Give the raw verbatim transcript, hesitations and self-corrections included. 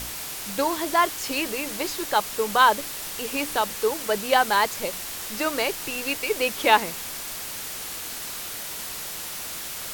ਦੋ ਹਜ਼ਾਰ ਛੇ ਦੇ ਵਿਸ਼ਵ ਕੱਪ ਤੋਂ ਬਾਅਦ ਇਹ ਸਭ ਤੋਂ ਵਧੀਆ ਮੈਚ ਹੈ ਜੋ ਮੈਂ ਟੀਵੀ 'ਤੇ ਦੇਖਿਆ ਹੈ।